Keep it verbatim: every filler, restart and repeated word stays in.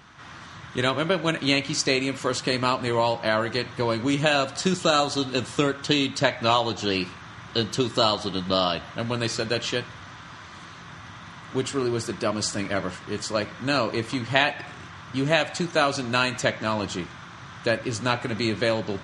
You know, remember when Yankee Stadium first came out and they were all arrogant, going, we have two thousand thirteen technology in two thousand nine. And when they said that shit? Which really was the dumbest thing ever. It's like, no, if you had, you have two thousand nine technology that is not going to be available